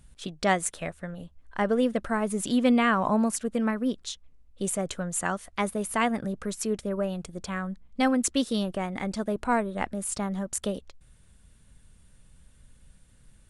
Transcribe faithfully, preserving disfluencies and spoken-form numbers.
She does care for me. I believe the prize is even now almost within my reach, he said to himself as they silently pursued their way into the town, no one speaking again until they parted at Miss Stanhope's gate.